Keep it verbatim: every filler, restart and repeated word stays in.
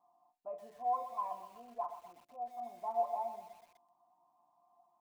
Vậy thì thôi thà mình đi dọc mình khe xong mình ra Hội An.